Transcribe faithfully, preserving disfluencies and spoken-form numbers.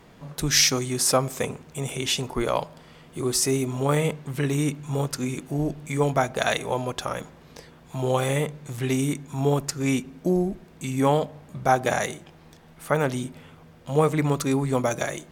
to show you something in Haitian Creole. You will say, moi vle montrer ou yon bagay. One more time. Moi vle montrer ou yon bagay. Finally, moi vle montrer ou yon bagay.